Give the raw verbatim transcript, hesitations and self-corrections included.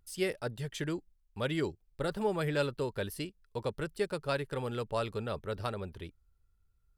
ఎ అధ్యక్షుడు మరియు ప్రథమ మహిళలతో కలిసి ఒక ప్రత్యేక కార్యక్రమంలో పాల్గొన్న ప్రధానమంత్రి